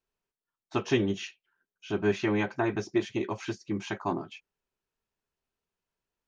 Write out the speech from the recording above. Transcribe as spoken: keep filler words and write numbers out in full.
Co czynić, żeby się jak najbezpieczniej o wszystkim przekonać?